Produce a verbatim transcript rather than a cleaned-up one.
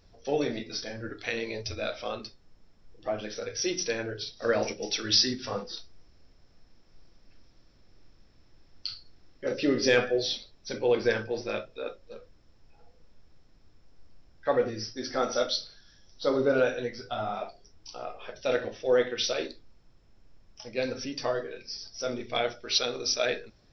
fully meet the standard of paying into that fund. Projects that exceed standards are eligible to receive funds. Got a few examples, simple examples that, that, that cover these, these concepts. So we've got an uh, uh, hypothetical four acre site. Again, the fee target is seventy-five percent of the site.